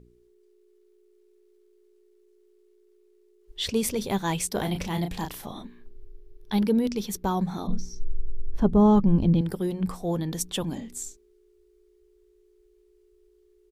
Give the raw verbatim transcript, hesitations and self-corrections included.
Schließlich erreichst du eine kleine Plattform. Ein gemütliches Baumhaus, verborgen in den grünen Kronen des Dschungels.